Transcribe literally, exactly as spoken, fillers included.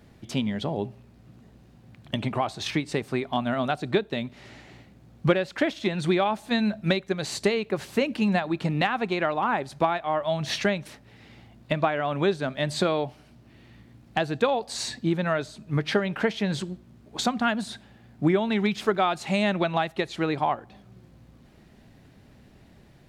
eighteen years old and can cross the street safely on their own. That's a good thing. But as Christians, we often make the mistake of thinking that we can navigate our lives by our own strength and by our own wisdom. And so as adults, even or as maturing Christians, sometimes we only reach for God's hand when life gets really hard.